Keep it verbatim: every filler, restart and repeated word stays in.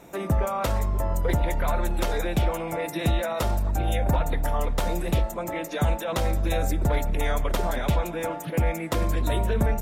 बैठे car which मेरे चोनू मेजे यार नी वट खाण पैंदे पंगे जान जा लैंदे असीं बैठे आ बिठाया बंदे उठने नहीं देंदे लैंदे